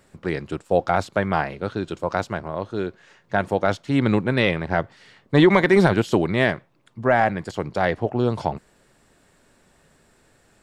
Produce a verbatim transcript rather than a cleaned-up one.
เปลี่ยนจุดโฟกัสไปใหม่ก็คือจุดโฟกัสใหม่ของเราก็คือการโฟกัสที่มนุษย์นั่นเองนะครับในยุค Marketing สามจุดศูนย์ เนี่ยแบรนด์เนี่ยจะสนใจพวกเรื่องของ